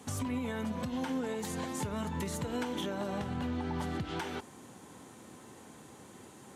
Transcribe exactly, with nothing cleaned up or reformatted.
Smian dues sorti stella